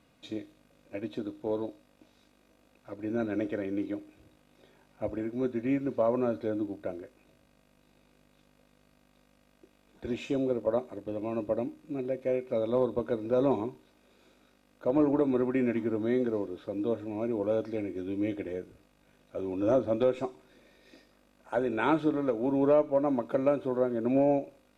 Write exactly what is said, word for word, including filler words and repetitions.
சரி நடித்தது போதும் அப்படின்னு தான் நினைக்கிறேன் இன்றைக்கும். அப்படி இருக்கும்போது திடீர்னு பாபநாசத்துலேருந்து கூப்பிட்டாங்க. திருஷ்யம்ங்கிற படம் அற்புதமான படம், நல்ல கேரக்டர், அதெல்லாம் ஒரு பக்கம் இருந்தாலும் கமல் கூட மறுபடியும் நடிக்கிறோமேங்கிற ஒரு சந்தோஷம் மாதிரி உலகத்தில் எனக்கு எதுவுமே கிடையாது. அது ஒன்று தான் சந்தோஷம். அது நான் சொல்லலை, ஊர் ஊராக போனால் மக்கள்லாம் சொல்கிறாங்க, என்னமோ